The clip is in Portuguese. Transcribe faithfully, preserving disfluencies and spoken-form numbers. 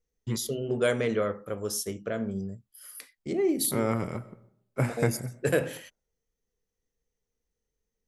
isso um lugar melhor para você e para mim, né? E é isso. Aham. Mas